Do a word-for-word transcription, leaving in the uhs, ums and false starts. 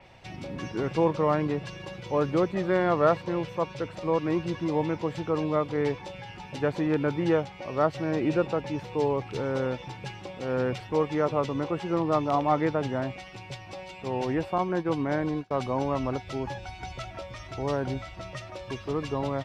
Tour करवाएंगे। और जो चीज़ें अवैस ने उस वक्त एक्सप्लोर नहीं की थी वो मैं कोशिश करूँगा कि जैसे ये नदी है, अवैस ने इधर तक इसको एक्सप्लोर किया था, तो मैं कोशिश करूँगा कि हम आगे तक जाएं। तो ये सामने जो मेन इनका गांव है मलकपुर, वो है जी, खूबसूरत गांव है।